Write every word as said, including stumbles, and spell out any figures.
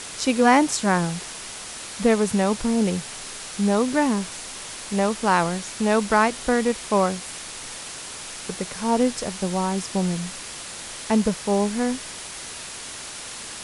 She glanced round. There was no pony, no grass, no flowers, no bright birded forest, but the cottage of the wise woman, and before her